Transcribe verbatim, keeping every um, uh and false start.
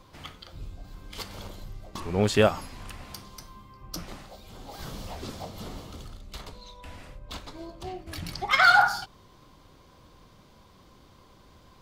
什么东西啊？